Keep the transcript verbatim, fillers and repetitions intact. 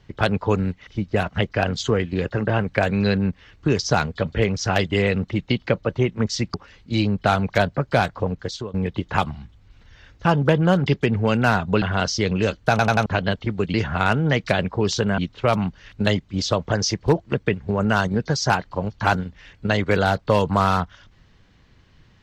พันคนที่อยากให้การช่วยเหลือทางด้านการเงินเพื่อสร้างกำแพงชายแดนที่ติดกับประเทศเม็กซิโกอิงตามการประกาศของกระทรวงยุติธรรมท่านแบนนันที่เป็นหัวหน้าบริหารเสียงเลือกตั้งท่านอธิบดีหารในการโฆษณาทรัมป์ในปีสองพันสิบหกและเป็นหัวหน้ายุทธศาสตร์ของท่านในเวลาต่อมา